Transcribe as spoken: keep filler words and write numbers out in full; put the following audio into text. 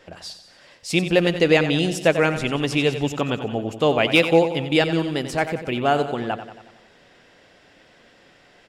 Simplemente ve a mi Instagram, si no me sigues, búscame como Gustavo Vallejo, envíame un mensaje privado con la